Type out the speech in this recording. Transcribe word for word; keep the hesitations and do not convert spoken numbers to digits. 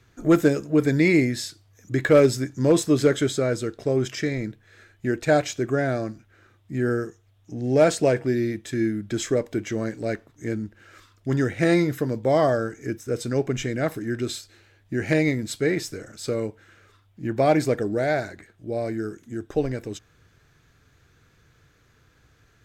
With the, with the knees, because the, most of those exercises are closed chain, you're attached to the ground, you're less likely to disrupt a joint. Like in when you're hanging from a bar, it's that's an open chain effort. You're just you're hanging in space there. So your body's like a rag while you're you're pulling at those.